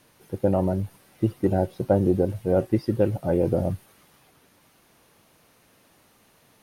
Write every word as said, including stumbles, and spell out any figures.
fenomen - tihti läheb see bändidel või artistidel aia taha.